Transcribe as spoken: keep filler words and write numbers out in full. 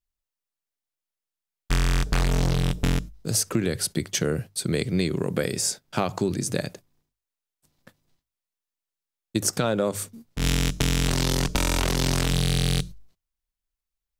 a Skrillex picture to make Neurobass. How cool is that? It's kind of